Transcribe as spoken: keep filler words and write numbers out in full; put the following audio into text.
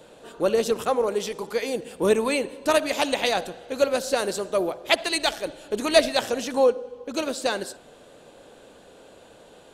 ولا يشرب خمر ولا يشرب كوكايين وهيروين، ترى بيحل حياته، يقول بستانس مطوع. حتى اللي يدخن تقول ليش يدخن؟ وش يقول؟ يقول بستانس.